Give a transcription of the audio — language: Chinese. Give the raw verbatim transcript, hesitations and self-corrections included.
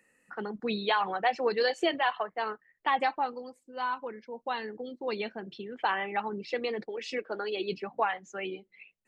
可能不一样了。但是我觉得现在好像大家换公司啊，或者说换工作也很频繁，然后你身边的同事可能也一直换，所以